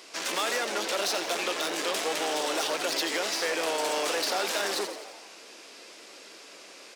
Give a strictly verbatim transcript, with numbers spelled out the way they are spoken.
Mariam no está resaltando tanto como las otras chicas, pero resalta en su...